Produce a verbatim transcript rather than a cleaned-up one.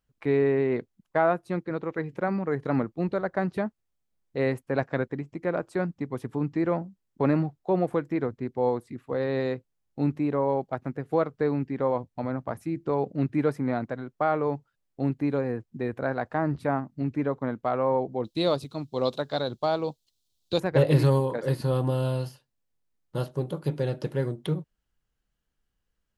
que cada acción que nosotros registramos, registramos el punto de la cancha, este, las características de la acción, tipo si fue un tiro, ponemos cómo fue el tiro, tipo si fue un tiro bastante fuerte, un tiro más o menos pasito, un tiro sin levantar el palo, un tiro de, de detrás de la cancha, un tiro con el palo volteado, así como por la otra cara del palo, todas esas E- Eso, características. eso da más, más punto. Qué pena te pregunto.